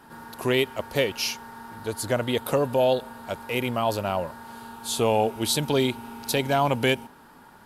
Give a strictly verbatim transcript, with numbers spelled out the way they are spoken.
create a pitch that's going to be a curveball at eighty miles an hour. So we simply take down a bit